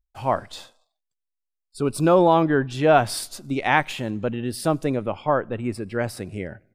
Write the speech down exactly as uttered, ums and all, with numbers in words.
heart. So it's no longer just the action, but it is something of the heart that he is addressing here.